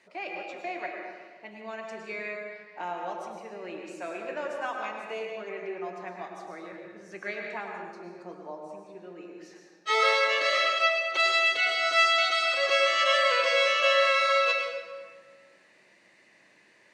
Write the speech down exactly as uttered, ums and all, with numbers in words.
Okay, what's your favorite? And he wanted to hear uh, Waltzing Through the Leaves. So even though it's not Wednesday, we're going to do an old-time waltz for you. This is a Graham Townsend tune called Waltzing Through the Leaves.